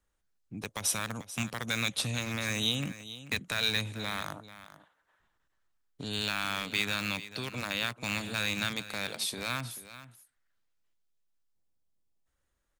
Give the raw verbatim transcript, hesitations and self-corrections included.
de pasar un par de noches en Medellín. ¿Qué tal es la, la vida nocturna allá? ¿Cómo es la dinámica de la ciudad?